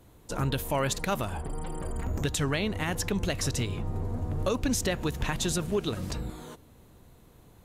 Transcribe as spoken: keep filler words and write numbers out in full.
under forest cover. The terrain adds complexity. Open steppe with patches of woodland.